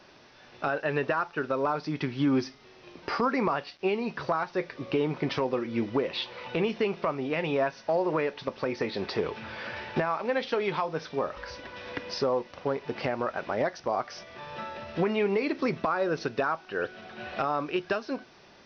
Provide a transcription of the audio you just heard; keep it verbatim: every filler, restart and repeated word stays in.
uh, an adapter that allows you to use pretty much any classic game controller you wish. Anything from the N E S all the way up to the PlayStation two. Now I'm going to show you how this works. So point the camera at my Xbox. When you natively buy this adapter, um, it doesn't